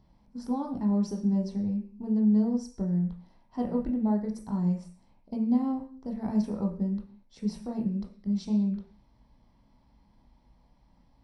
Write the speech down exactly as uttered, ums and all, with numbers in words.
Those long hours of misery, when the mills burned, had opened Margaret's eyes, and now that her eyes were opened, she was frightened and ashamed.